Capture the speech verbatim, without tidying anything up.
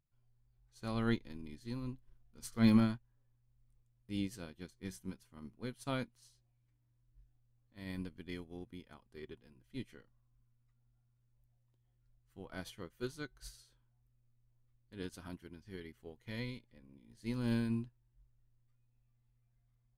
salary in New Zealand. Disclaimer, these are just estimates from websites, and the video will be outdated in the future. For astrophysics, it is one hundred thirty-four K in New Zealand.